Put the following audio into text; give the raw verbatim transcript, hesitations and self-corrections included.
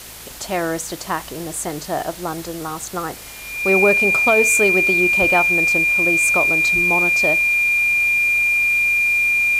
terrorist attack in the centre of London last night. We're working closely with the U K government and Police Scotland to monitor